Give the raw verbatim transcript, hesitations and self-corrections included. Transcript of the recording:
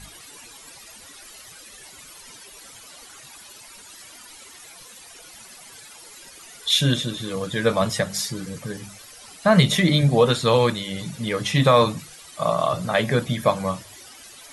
是是是，我觉得蛮想试的。对，那你去英国的时候，你你有去到呃哪一个地方吗？